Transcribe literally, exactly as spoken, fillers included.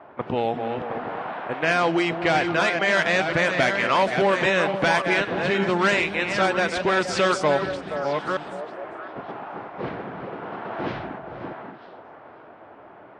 The ball. And now we've got Nightmare and Vamp back in. All four men back into the ring inside that square circle.